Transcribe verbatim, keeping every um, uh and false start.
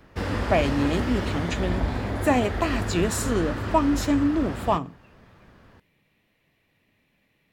百年玉堂春在大觉寺芳香怒放。